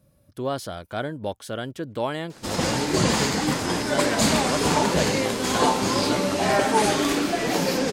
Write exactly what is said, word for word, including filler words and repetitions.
तूं आसा कारण बॉक्सरांच्या दोळ्यांक